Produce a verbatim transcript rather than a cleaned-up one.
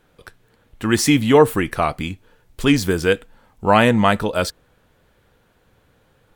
To receive your free copy, please visit Ryan Michael S.